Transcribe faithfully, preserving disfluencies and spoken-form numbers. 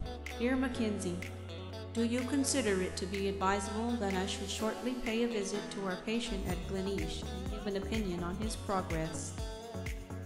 Dear Mackenzie, do you consider it to be advisable that I should shortly pay a visit to our patient at Gleneesh and give an opinion on his progress?